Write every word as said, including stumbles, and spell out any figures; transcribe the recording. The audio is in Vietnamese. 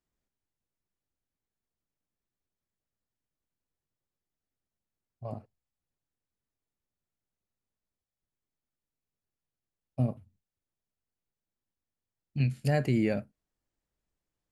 Ờ, ờ. Ừ, ra thì ờ,